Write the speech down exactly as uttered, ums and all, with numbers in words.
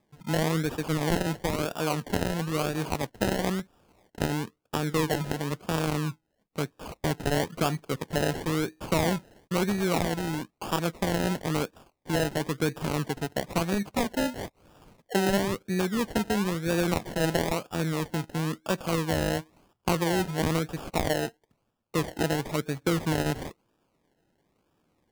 mine which is in a home for a long time where I do have a plan um, and goes on having a plan like a jump to prepare for it. So maybe you already have a plan and it feels like a good time to take that coverage package. Or maybe it's something you're really not sure about and you're thinking, okay, well, I've always wanted to start this little type of business